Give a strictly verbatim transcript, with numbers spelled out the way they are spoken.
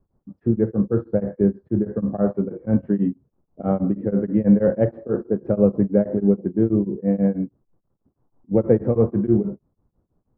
two different perspectives, two different parts of the country, um, because again, there are experts that tell us exactly what to do, and what they told us to do was